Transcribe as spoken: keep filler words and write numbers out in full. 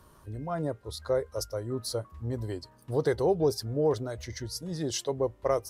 Внимание, пускай остаются медведи. Вот эту область можно чуть-чуть снизить, чтобы